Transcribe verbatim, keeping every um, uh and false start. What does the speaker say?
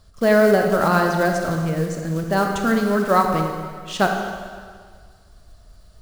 Clara let her eyes rest on his, and without turning or dropping, shut